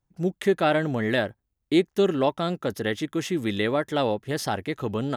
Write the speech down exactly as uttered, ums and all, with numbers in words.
मुख्य कारण म्हणल्यार, एक तर लोकांक कचऱ्याची कशी विल्हेवाट लावप हें सारकें खबर ना.